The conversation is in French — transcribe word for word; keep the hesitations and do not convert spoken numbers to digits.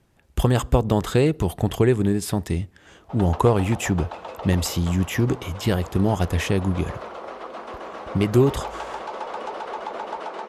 Première porte d'entrée pour contrôler vos données de santé. Ou encore YouTube, même si YouTube est directement rattaché à Google. Mais d'autres